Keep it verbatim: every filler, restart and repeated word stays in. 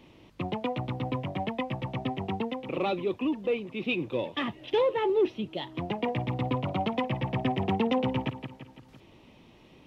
Radio Club veinticinco. A toda música.